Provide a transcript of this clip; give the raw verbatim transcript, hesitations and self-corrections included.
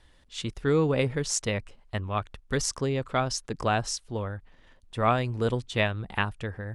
She threw away her stick and walked briskly across the glass floor, drawing Little Gem after her.